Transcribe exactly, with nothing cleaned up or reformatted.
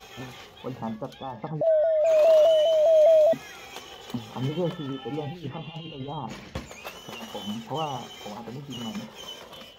บริหารจัดการทรัพยากรอันนี้ก็คือเป็นเรื่องที่ค่อนข้างที่จะยากสำหรับผมเพราะว่าผมอาจจะไม่จริงมัน